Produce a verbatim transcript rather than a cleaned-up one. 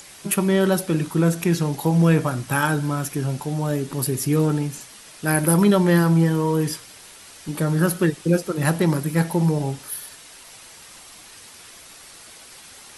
Mucho miedo a las películas que son como de fantasmas, que son como de posesiones. La verdad a mí no me da miedo eso. En cambio esas películas con esa temática como